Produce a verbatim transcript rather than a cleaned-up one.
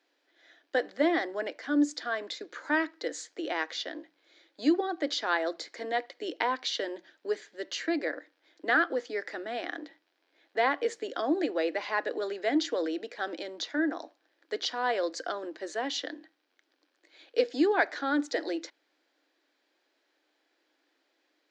But then, when it comes time to practice the action, you want the child to connect the action with the trigger, not with your command. That is the only way the habit will eventually become internal, the child's own possession. If you are constantly t-